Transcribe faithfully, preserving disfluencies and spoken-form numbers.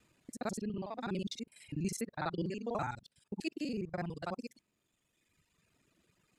Você está sendo novamente licitado no meio do lado. O que, que ele vai mudar? O que